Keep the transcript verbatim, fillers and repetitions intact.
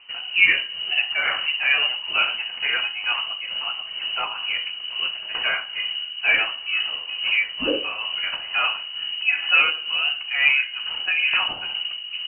И наверное, наверное, недавно один из вас написал мне, вот, представьте, наверное, не прям недавно. И второй,